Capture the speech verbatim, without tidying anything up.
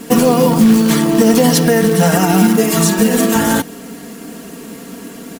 De despertar, despertar.